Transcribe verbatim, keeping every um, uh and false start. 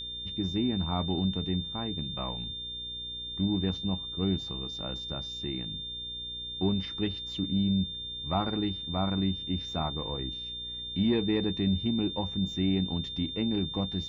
ich gesehen habe unter dem Feigenbaum. Du wirst noch Größeres als das sehen. Und spricht zu ihm, wahrlich, wahrlich, ich sage euch, ihr werdet den Himmel offen sehen und die Engel Gottes